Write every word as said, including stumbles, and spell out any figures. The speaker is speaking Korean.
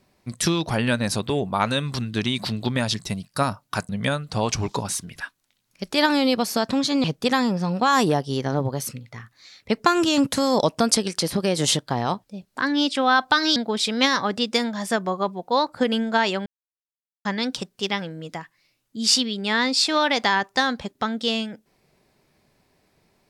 링투 관련해서도 많은 분들이 궁금해하실 테니까 갖으면 더 좋을 것 같습니다. 개띠랑 유니버스와 통신 개띠랑 행성과 이야기 나눠보겠습니다. 백방기행투 어떤 책일지 소개해 주실까요? 네, 빵이 좋아 빵인 곳이면 어디든 가서 먹어보고 그림과 영화하는 개띠랑입니다. 이십이 년 시월에 나왔던 백방기행